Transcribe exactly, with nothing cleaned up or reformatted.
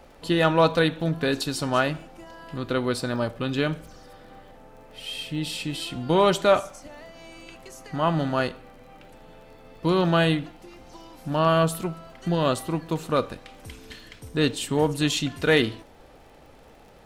Ok, am luat trei puncte, ce să mai... Nu trebuie să ne mai plângem. Și, și, și... Bă, ăștia... Mamă, mai... Bă, mai... M-a strupt... Mă, a strupt-o, frate. Deci, optzeci și trei.